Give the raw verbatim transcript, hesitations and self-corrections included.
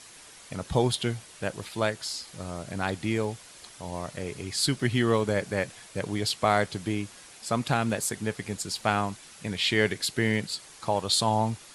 in a poster that reflects uh, an ideal or a, a superhero that, that, that we aspire to be. Sometimes that significance is found in a shared experience called a song.